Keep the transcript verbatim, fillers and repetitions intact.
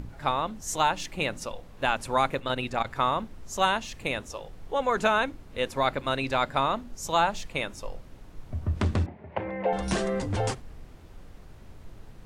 com slash cancel. That's rocketmoney.com slash cancel. One more time, it's rocketmoney.com slash cancel.